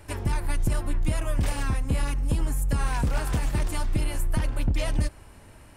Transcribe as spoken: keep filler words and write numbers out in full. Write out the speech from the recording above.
Всегда хотел быть первым, да, не одним из ста. Просто хотел перестать быть бедным.